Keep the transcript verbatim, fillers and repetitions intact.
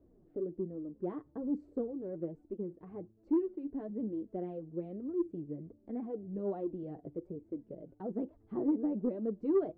Filipino lumpia, I was so nervous because I had two to three pounds of meat that I randomly seasoned, and I had no idea if it tasted good. I was like, how did my grandma do it?